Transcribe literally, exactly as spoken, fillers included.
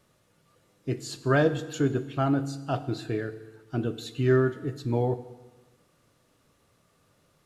It spread through the planet's atmosphere and obscured its more